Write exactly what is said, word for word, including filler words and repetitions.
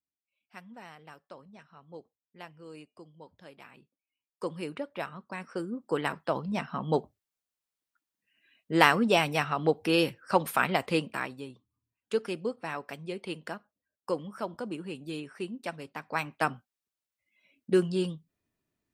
Hắn và lão tổ nhà họ Mục là người cùng một thời đại, cũng hiểu rất rõ quá khứ của lão tổ nhà họ Mục. Lão già nhà họ Mục kia không phải là thiên tài gì. Trước khi bước vào cảnh giới thiên cấp, cũng không có biểu hiện gì khiến cho người ta quan tâm. Đương nhiên,